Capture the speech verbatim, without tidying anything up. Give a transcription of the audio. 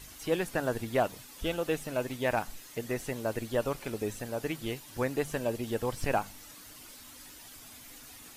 Cielo está enladrillado. ¿Quién lo desenladrillará? El desenladrillador que lo desenladrille, buen desenladrillador será.